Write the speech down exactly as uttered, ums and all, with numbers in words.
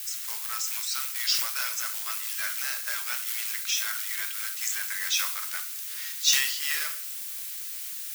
Spock Rasmussen uyushmada a'zo bo'lgan illarni afg'on imminlik kuchlarini uyratuvni tezlatishga chaqirdi. Chexiya